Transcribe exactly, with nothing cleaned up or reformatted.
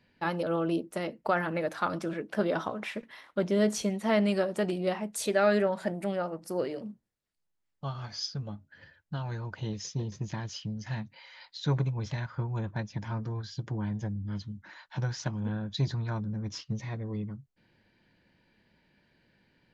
加牛肉粒，再灌上那个汤，就是特别好吃。我觉得芹菜那个在里面还起到一种很重要的作用。啊，是吗？那我以后可以试一试加芹菜，说不定我现在喝过的番茄汤都是不完整的那种，它都少了最重要的那个芹菜的味道。